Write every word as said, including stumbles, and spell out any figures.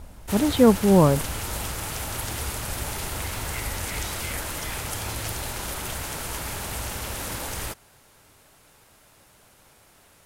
What is your board?